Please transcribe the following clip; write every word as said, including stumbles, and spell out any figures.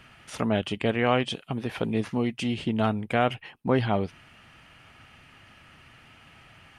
Thromedig erioed, amddiffynnydd mwy di-hunangar, mwy hawdd.